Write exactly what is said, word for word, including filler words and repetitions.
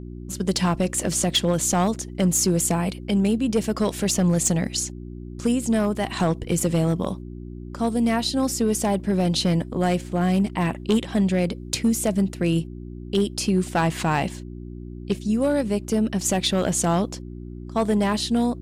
with the topics of sexual assault and suicide and may be difficult for some listeners. Please know that help is available. Call the National Suicide Prevention Lifeline at eight hundred, two seven three, eight two five five. If you are a victim of sexual assault, call the National